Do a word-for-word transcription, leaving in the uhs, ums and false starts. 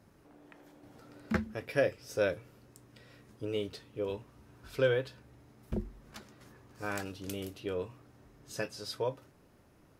Okay, so you need your fluid and you need your sensor swab.